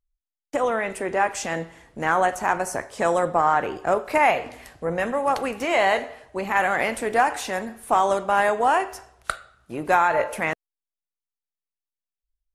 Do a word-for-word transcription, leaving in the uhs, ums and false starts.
Killer introduction. Now let's have us a killer body. Okay, remember what we did? We had our introduction followed by a what? You got it. Trans